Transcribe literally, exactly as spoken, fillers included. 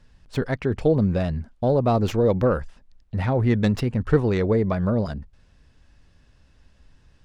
Sir Ector told him then all about his royal birth, and how he had been taken privily away by Merlin.